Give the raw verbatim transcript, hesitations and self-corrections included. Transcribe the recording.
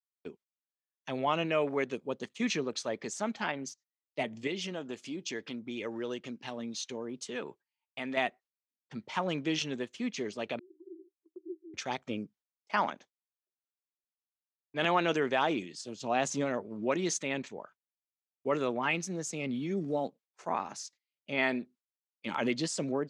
I want to know where the what the future looks like, because sometimes that vision of the future can be a really compelling story too. And that compelling vision of the future is like a attracting talent. And then I want to know their values. So, so I'll ask the owner, what do you stand for? What are the lines in the sand you won't cross? And you know, are they just some words